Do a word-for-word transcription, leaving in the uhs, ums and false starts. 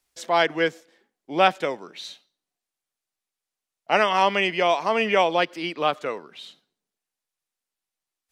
satisfied with leftovers. I don't know how many of y'all, how many of y'all like to eat leftovers?